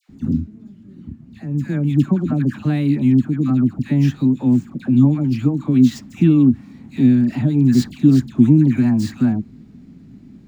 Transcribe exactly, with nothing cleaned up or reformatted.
And uh, you talk about the clay, and you talk about the potential of uh, Novak Djokovic still uh, having the skills to win the Grand Slam.